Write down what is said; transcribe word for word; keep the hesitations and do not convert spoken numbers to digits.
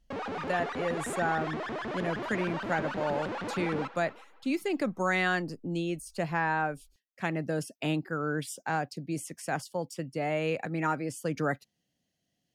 that is, um, you know, pretty incredible too. But do you think a brand needs to have kind of those anchors uh, to be successful today? I mean, obviously direct